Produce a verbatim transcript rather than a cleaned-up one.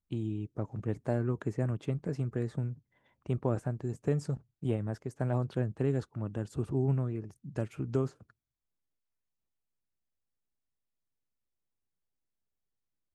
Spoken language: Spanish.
y para completar lo que sean ochenta siempre es un tiempo bastante extenso. Y además que están las otras entregas como el Dark Souls uno y el Dark Souls dos.